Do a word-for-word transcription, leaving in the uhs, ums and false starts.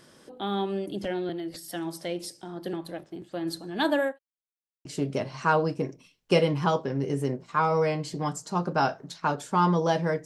Um, internal and external states uh, do not directly influence one another. Should get how we can get in help and is empowering. She wants to talk about how trauma led her